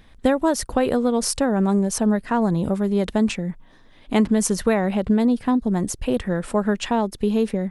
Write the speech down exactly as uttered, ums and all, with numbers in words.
There was quite a little stir among the summer colony over the adventure, and Missus Ware had many compliments paid her for her child's behavior.